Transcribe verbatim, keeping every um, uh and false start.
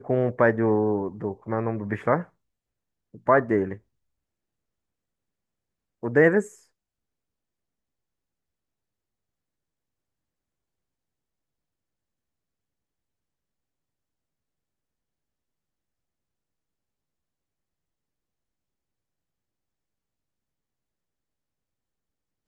com o pai do, do. Como é o nome do bicho lá? O pai dele. O Davis?